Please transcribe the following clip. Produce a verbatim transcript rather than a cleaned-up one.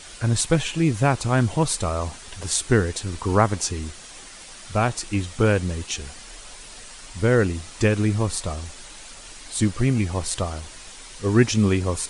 and especially that I am hostile to the spirit of gravity. That is bird nature. Verily deadly hostile, supremely hostile, originally hostile.